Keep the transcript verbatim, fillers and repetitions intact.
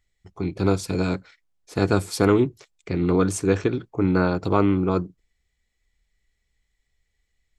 كنت انا ساعتها ساعتها في ثانوي. كان هو لسه داخل، كنا طبعا بنقعد.